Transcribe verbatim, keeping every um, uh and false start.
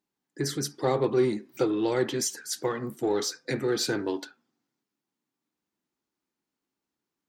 This was probably the largest Spartan force ever assembled.